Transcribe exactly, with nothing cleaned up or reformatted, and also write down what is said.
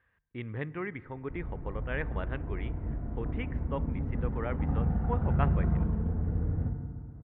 Inventory বিসংগতি সফলতাৰে সমাধান কৰি সঠিক ষ্টক নিশ্চিত কৰাৰ পিছত মই সকাহ পাইছিলোঁ।